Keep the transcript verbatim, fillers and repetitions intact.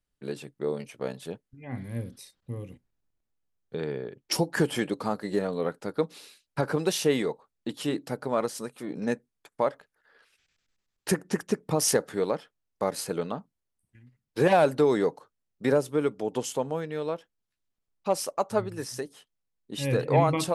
Bilecek bir oyuncu bence. Yani evet, doğru. Ee, çok kötüydü kanka genel olarak takım. Takımda şey yok. İki takım arasındaki net fark. Tık tık tık pas yapıyorlar Barcelona. Real'de o yok. Biraz böyle bodoslama oynuyorlar. Pas atabilirsek işte Evet, o an Mbappe